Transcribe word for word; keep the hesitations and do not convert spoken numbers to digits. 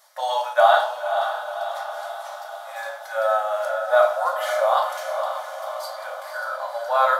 below the dial. And uh, that workshop, let's get up here on the ladder.